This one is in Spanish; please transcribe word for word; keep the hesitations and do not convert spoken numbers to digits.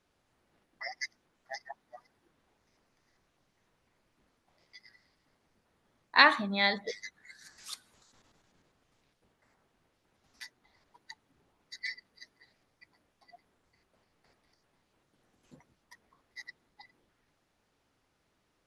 Ah, genial.